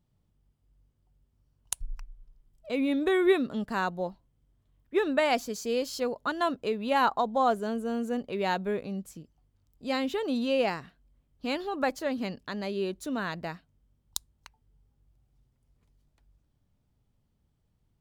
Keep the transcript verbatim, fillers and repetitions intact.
Ewimber wim nkaabɔ. Wim bɛyɛ hyehyeehyew ɔnam awia a ɔbɔɔ dzendzendzen ewiaber nti. Yɛannhwɛ no yie a, hɛn ho bɛkyer hɛn ana yeetum ada.